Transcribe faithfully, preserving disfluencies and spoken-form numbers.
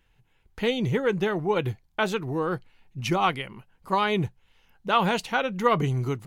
Pain here and there would, as it were, jog him, crying, "Thou hast had a drubbing, good